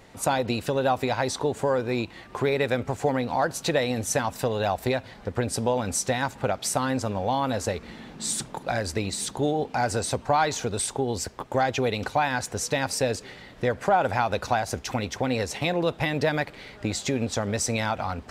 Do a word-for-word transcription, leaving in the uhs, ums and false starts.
Inside the Philadelphia High School for the Creative and Performing Arts today in South Philadelphia. The principal and staff put up signs on the lawn as a as the school as a surprise for the school's graduating class. The staff says they're proud of how the class of twenty twenty has handled the pandemic. These students are missing out on